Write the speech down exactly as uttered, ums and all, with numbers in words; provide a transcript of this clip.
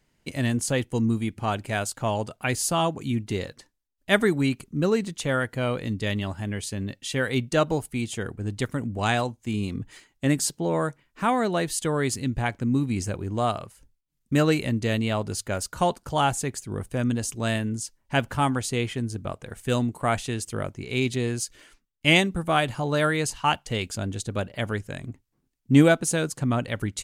an insightful movie podcast called I Saw What You Did. Every week, Millie DeCherico and Danielle Henderson share a double feature with a different wild theme and explore how our life stories impact the movies that we love. Millie and Danielle discuss cult classics through a feminist lens, have conversations about their film crushes throughout the ages, and provide hilarious hot takes on just about everything. New episodes come out every